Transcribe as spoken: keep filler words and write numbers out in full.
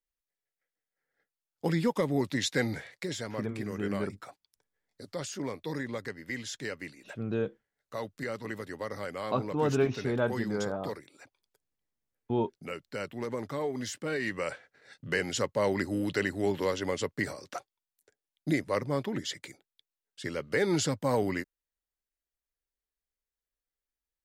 Oli jokavuotisten kesämarkkinoiden aika, ja Tassulan torilla kävi vilske ja vilillä. Kauppiaat olivat jo varhain aamulla pystyttäneet kojunsa torille. Näyttää tulevan kaunis päivä, Bensa Pauli huuteli huoltoasemansa pihalta. Niin varmaan tulisikin, sillä Bensa Pauli